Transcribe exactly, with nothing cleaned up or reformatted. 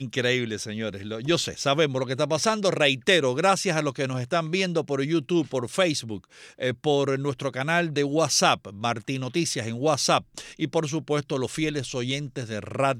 Increíble, señores. Yo sé, sabemos lo que está pasando. Reitero, gracias a los que nos están viendo por YouTube, por Facebook, eh, por nuestro canal de WhatsApp, Martín Noticias en WhatsApp, y por supuesto los fieles oyentes de Radio